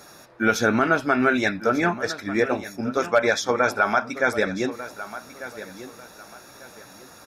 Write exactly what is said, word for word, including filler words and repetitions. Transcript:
Los hermanos Manuel y Antonio escribieron juntos varias obras dramáticas de ambiente.